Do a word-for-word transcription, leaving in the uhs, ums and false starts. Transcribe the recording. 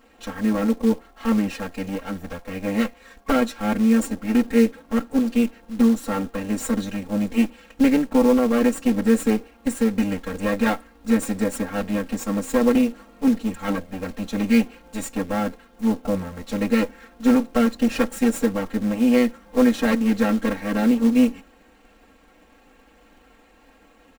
चाहने वालों को हमेशा के लिए अलविदा कह गए हैं। ताज हार्निया से पीड़ित थे और उनकी दो साल पहले सर्जरी होनी थी, लेकिन कोरोना वायरस की वजह से इसे डिले कर दिया गया। जैसे जैसे हार्निया की समस्या बढ़ी, उनकी हालत बिगड़ती चली गई, जिसके बाद वो कोमा में चले गए। जो लोग ताज की शख्सियत से वाकिफ नहीं है, उन्हें शायद ये जानकर हैरानी होगी